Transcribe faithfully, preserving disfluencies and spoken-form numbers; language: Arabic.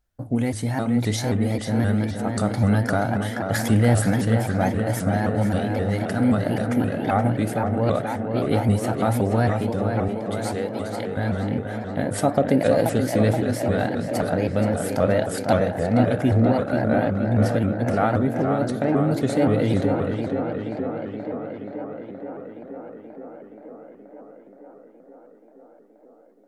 مقولاتها متشابهة تماما، فقط هناك اختلاف مثلا في بعض الأسماء وما إلى ذلك. أما العربي فهو يعني ثقافة واحدة متشابهة تماما، فقط في اختلاف الأسماء تقريبا في الطريق في الطريق يعني الأكل هو بالنسبة للأكل العربي فهو تقريبا متشابه أيضا.